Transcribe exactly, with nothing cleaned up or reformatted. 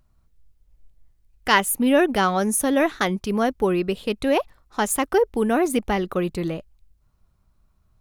কাশ্মীৰৰ গাঁও অঞ্চলৰ শান্তিময় পৰিৱেশেটোৱে সঁচাকৈ পুনৰ জীপাল কৰি তোলে।